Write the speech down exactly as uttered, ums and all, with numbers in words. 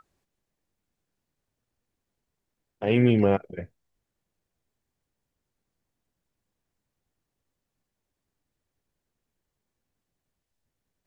Ay, mi madre.